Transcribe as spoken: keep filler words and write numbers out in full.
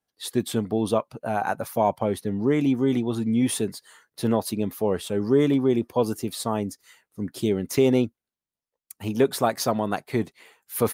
stood some balls up uh, at the far post and really, really was a nuisance to Nottingham Forest. So really, really positive signs from Kieran Tierney. He looks like someone that could fulfill